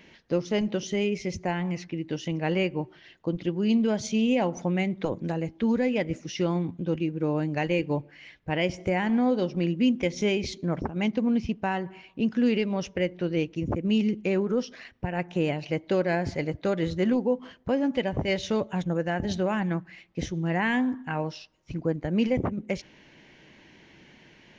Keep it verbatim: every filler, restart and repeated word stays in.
douscentos e seis están escritos en galego, contribuindo así ao fomento da lectura e a difusión do libro en galego. Para este ano dos mil vinte e seis, no orzamento municipal, incluiremos preto de quince mil euros para que as lectoras e lectores de Lugo poidan ter acceso ás novedades do ano, que sumarán aos cincuenta mil exemplares